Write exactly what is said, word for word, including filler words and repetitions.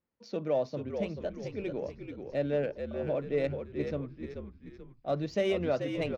så bra som så du bra tänkte som att det skulle gå? Eller, eller har det liksom, liksom, liksom ja, du säger ja, nu du att säger du tänkte